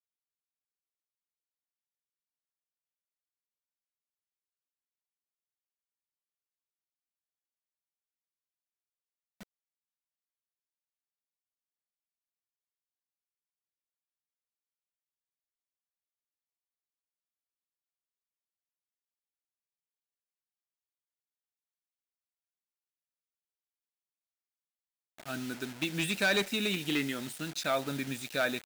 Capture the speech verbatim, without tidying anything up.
Anladım. Bir müzik aletiyle ilgileniyor musun? Çaldığın bir müzik aleti